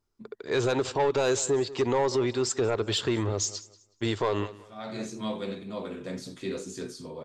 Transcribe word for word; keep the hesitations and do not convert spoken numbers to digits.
Seine Frau da ist nämlich genauso, wie du es gerade beschrieben hast. Wie von. Die Frage ist immer, wenn du, genau, wenn du denkst, okay, das ist jetzt so, aber